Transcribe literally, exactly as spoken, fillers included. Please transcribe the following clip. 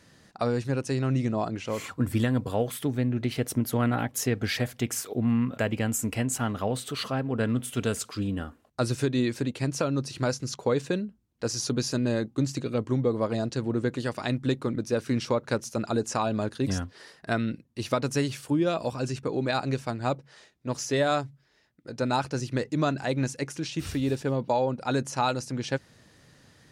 Aber habe ich mir tatsächlich noch nie genau angeschaut. Und wie lange brauchst du, wenn du dich jetzt mit so einer Aktie beschäftigst, um da die ganzen Kennzahlen rauszuschreiben, oder nutzt du das Screener? Also für die, für die Kennzahlen nutze ich meistens Koifin. Das ist so ein bisschen eine günstigere Bloomberg-Variante, wo du wirklich auf einen Blick und mit sehr vielen Shortcuts dann alle Zahlen mal kriegst. Ja. Ähm, ich war tatsächlich früher, auch als ich bei O M R angefangen habe, noch sehr danach, dass ich mir immer ein eigenes Excel-Sheet für jede Firma baue und alle Zahlen aus dem Geschäft